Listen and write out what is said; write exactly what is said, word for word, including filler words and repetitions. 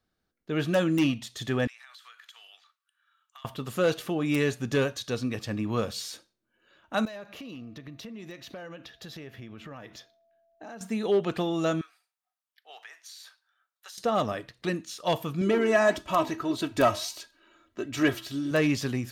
There is no need to do any housework at all. After the first four years, the dirt doesn't get any worse. And they are keen to continue the experiment to see if he was right. As the orbital, um, orbits, the starlight glints off of myriad particles of dust that drift lazily